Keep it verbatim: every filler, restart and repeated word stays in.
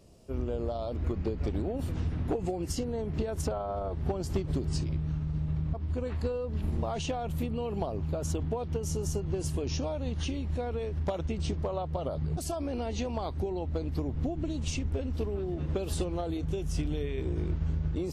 La Arcul de Triunf, că o vom ține în Piața Constituției. Cred că așa ar fi normal, ca să poată să se desfășoare cei care participă la paradă. O să amenajăm acolo pentru public și pentru personalitățile